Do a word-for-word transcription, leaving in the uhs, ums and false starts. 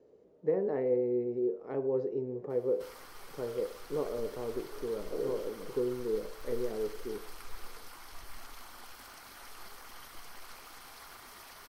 Then I I was in private private not a public school lah, not going to any other school.